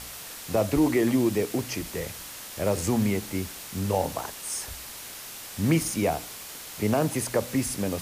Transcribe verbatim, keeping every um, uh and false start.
da druge ljude učite razumjeti novac. Misija financijska pismenost